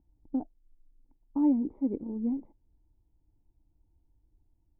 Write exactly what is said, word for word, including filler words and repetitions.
But I ain't said it all yet.